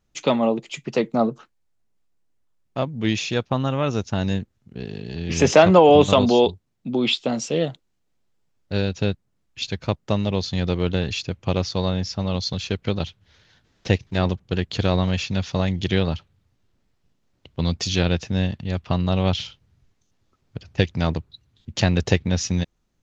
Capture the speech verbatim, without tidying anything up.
üç kameralı küçük bir tekne alıp. Abi bu işi yapanlar var zaten hani İşte e, sen de o kaptanlar olsan bu olsun. bu iştense ya. Evet, evet, işte kaptanlar olsun ya da böyle işte parası olan insanlar olsun şey yapıyorlar. Tekne alıp böyle kiralama işine falan giriyorlar. Bunun ticaretini yapanlar var. Böyle tekne alıp kendi teknesini